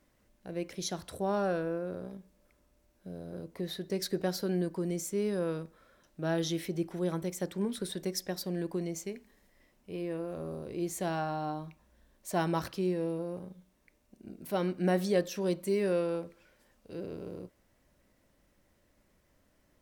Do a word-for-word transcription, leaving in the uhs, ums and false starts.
avec Richard trois, euh, euh, que ce texte que personne ne connaissait, euh, bah, j'ai fait découvrir un texte à tout le monde, parce que ce texte, personne ne le connaissait. Et, euh, et ça, ça a marqué... Euh, enfin, ma vie a toujours été... Euh, euh,